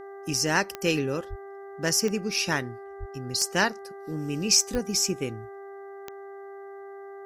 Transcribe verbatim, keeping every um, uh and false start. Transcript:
Isaac Taylor va ser dibuixant i, més tard, un ministre dissident.